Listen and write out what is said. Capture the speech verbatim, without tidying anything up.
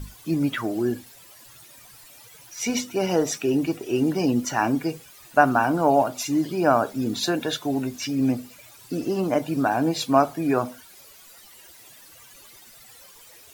i mit hoved. Sidst jeg havde skænket engle en tanke, var mange år tidligere i en søndagsskoletime i en af de mange småbyer